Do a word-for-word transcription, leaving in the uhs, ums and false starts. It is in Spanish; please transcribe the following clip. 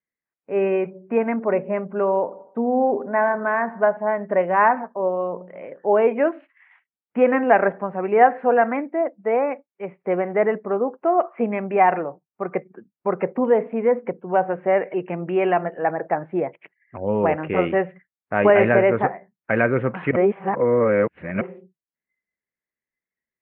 Eh, tienen, por ejemplo, tú nada más vas a entregar o, eh, o ellos tienen la responsabilidad solamente de este, vender el producto sin enviarlo, porque, porque tú decides que tú vas a ser el que envíe la, la mercancía. Oh, bueno, okay. Entonces hay, puede hay ser esa... Dos, hay las dos opciones. O, eh, ¿no?